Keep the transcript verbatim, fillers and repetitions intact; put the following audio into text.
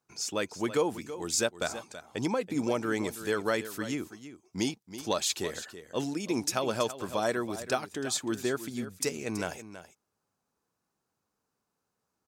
like Wegovy or Zepbound, and you might be wondering if they're right for you. Meet PlushCare, a leading telehealth provider with doctors who are there for you day and night.